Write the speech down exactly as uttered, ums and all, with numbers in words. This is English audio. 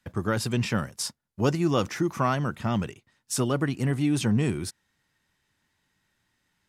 Progressive Insurance. Whether you love true crime or comedy, celebrity interviews or news,